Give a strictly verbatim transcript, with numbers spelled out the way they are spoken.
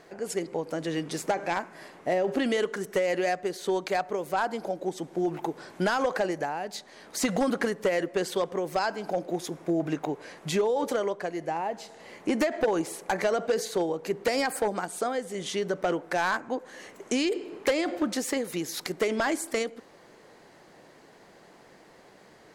Que é importante a gente destacar. É, o primeiro critério é a pessoa que é aprovada em concurso público na localidade. O segundo critério, pessoa aprovada em concurso público de outra localidade. E depois, aquela pessoa que tem a formação exigida para o cargo e tempo de serviço, que tem mais tempo